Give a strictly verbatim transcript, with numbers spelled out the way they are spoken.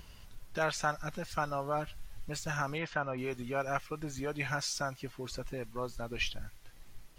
در صنعت فناور مثل همه صنایع دیگر افراد زیادی هستند که فرصت ابراز نداشته‌اند.